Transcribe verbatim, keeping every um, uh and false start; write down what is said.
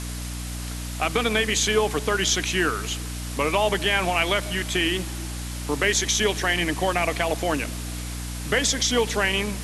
I've been a Navy SEAL for thirty-six years, but it all began when I left U T for basic SEAL training in Coronado, California. Basic SEAL training